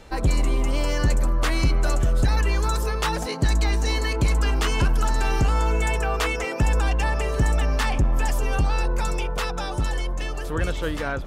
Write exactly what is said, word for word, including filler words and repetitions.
I get it in like a free throw. Shawty want some more, she just can't seem to keep it neat. I float along, ain't no meaning, made my diamonds lemonade. Flashing hard, call me Papa while it filled with. So we're gonna show you guys